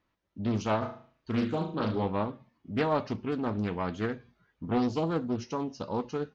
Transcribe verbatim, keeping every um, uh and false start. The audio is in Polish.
Duża, trójkątna głowa, biała czupryna w nieładzie, brązowe błyszczące oczy